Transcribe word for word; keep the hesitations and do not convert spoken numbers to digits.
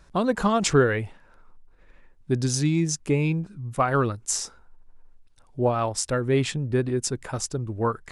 On the contrary, the disease gained virulence, while starvation did its accustomed work.